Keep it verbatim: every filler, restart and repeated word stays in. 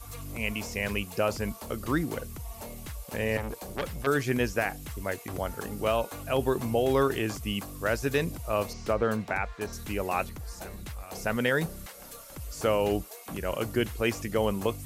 Andy Stanley doesn't agree with. And what version is that, you might be wondering? Well, Albert Mohler is the president of Southern Baptist Theological Sem- uh, Seminary. So, you know, a good place to go and look